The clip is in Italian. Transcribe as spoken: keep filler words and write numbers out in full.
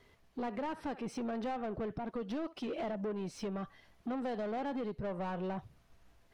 La graffa che si mangiava in quel parco giochi era buonissima, non vedo l'ora di riprovarla.